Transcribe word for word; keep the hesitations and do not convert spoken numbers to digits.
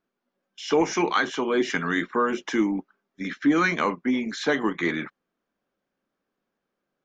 Social isolation refers to the feeling of being segregated